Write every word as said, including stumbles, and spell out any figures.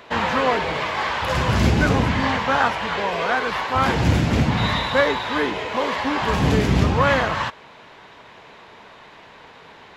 Georgia. Middle school basketball at its finest. Bay Creek, Coach Hooper's team, the Rams.